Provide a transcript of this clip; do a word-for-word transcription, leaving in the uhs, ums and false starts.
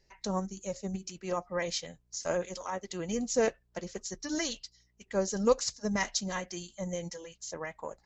on the F M E D B operation. So it'll either do an insert, but if it's a delete, it goes and looks for the matching I D and then deletes the record.